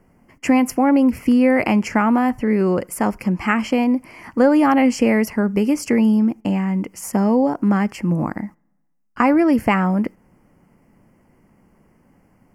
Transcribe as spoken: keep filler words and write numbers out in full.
Transforming fear and trauma through self-compassion, Liliana shares her biggest dream and so much more. I really found